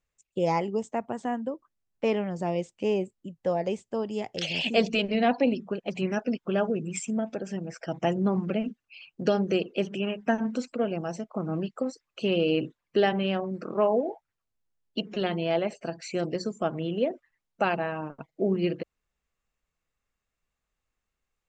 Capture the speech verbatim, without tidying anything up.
que algo está pasando, pero no sabes qué es, y toda la historia es Él así. tiene una película, él tiene una película buenísima, pero se me escapa el nombre, donde él tiene tantos problemas económicos que él planea un robo y planea la extracción de su familia para huir